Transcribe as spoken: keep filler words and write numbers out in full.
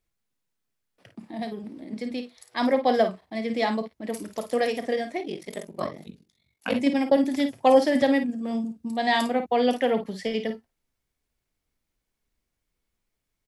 ଯେମିତି ଆମର ପଲଉ ମାନେ ଯେମିତି ଆମ୍ବ ମାନେ ପତଳା ଏକାଥରେ ନଥାଏ କି ସେଟାକୁ କୁହାଯାଏ। ଏମିତି ମନେ କରନ୍ତୁ ଯେ କଳସରେ ଯେ ଆମେ ଉଁ ମାନେ ଆମର ପଲକଟା ରଖୁ ସେଇଟାକୁ